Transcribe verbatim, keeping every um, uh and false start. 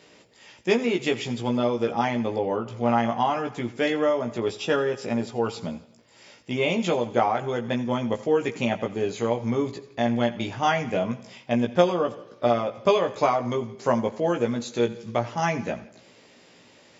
Then the Egyptians will know that I am the Lord, when I am honored through Pharaoh and through his chariots and his horsemen." The angel of God, who had been going before the camp of Israel, moved and went behind them, and the pillar of uh, pillar of cloud moved from before them and stood behind them.